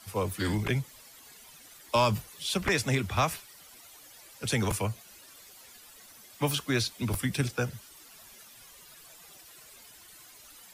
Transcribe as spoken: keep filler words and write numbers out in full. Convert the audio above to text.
for at flyve, ikke? Og så blev jeg sådan helt paf. Jeg tænker, hvorfor? Hvorfor skulle jeg sætte den på flytilstand?